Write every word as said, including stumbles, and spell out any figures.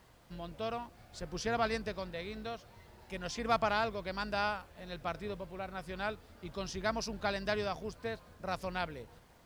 Montoro se pusiera valiente con De Guindos, que nos sirva para algo que manda en el Partido Popular Nacional y consigamos un calendario de ajustes razonable.